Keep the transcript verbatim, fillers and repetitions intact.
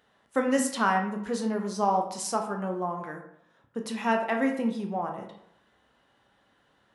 From this time, the prisoner resolved to suffer no longer, but to have everything he wanted.